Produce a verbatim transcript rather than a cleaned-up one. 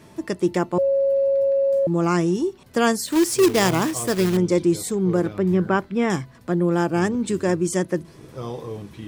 Ketika mulai, transfusi darah sering menjadi sumber penyebabnya. Penularan juga bisa terjadi